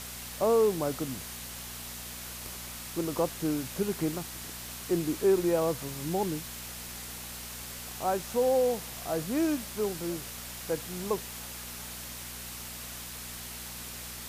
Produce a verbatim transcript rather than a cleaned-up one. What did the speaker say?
Oh my goodness. When I got to Turkana in the early hours of the morning, I saw a huge building that looked